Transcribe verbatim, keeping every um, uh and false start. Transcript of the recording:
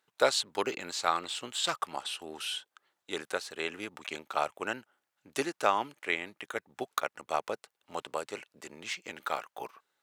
تَس بُڈٕ اِنسان سُند سخ محسوٗس ییلہِ تَس ریلوے بُکِنگ کارکُنن دِلہِ تام ٹرین ٹِکٹ بُک کرنہٕ باپتھ مُتبٲدِل دِنہٕ نِش اِنکار کوٚر۔